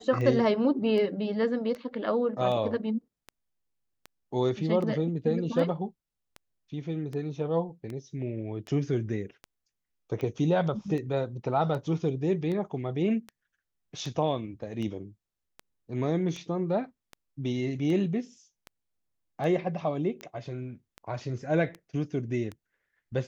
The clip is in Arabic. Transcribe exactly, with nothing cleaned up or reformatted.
الشخص اللي هي هيموت بي... بي... لازم بيضحك الأول بعد كده اه بيموت. وفي عشان برضه كده فيلم اسمه تاني ماي. شبهه. في فيلم تاني شبهه كان اسمه تروث اور دير. فكان في لعبة بت... ب- بتلعبها تروث اور دير بينك وما بين شيطان تقريبا. المهم الشيطان ده بي... بيلبس اي حد حواليك عشان عشان يسألك تروث اور دير. بس